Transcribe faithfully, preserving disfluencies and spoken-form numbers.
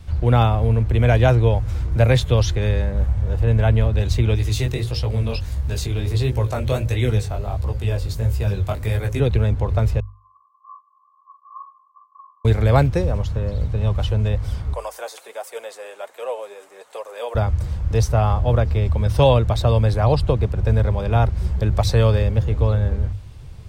Una, un primer hallazgo de restos que deciden del año del siglo diecisiete y estos segundos del siglo dieciséis y por tanto anteriores a la propia existencia del Parque de Retiro, que tiene una importancia muy relevante. Hemos tenido ocasión de conocer las explicaciones del arqueólogo y del director de obra de esta obra que comenzó el pasado mes de agosto, que pretende remodelar el Paseo de México en el